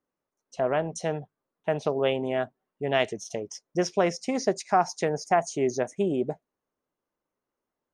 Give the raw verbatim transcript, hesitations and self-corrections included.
Tarentum, Pennsylvania, United States, displays two such cast stone statues of Hebe.